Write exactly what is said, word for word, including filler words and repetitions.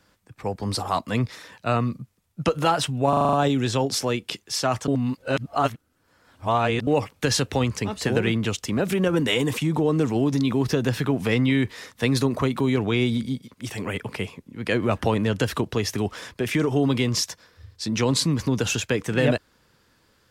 the problems are happening. Um, but that's why results like Saturday uh, are Aye, more disappointing Absolutely. to the Rangers team. Every now and then, if you go on the road and you go to a difficult venue, things don't quite go your way, you, you, you think, right, okay, we get out with a point there, difficult place to go. But if you're at home against St Johnstone, with no disrespect to them, yep.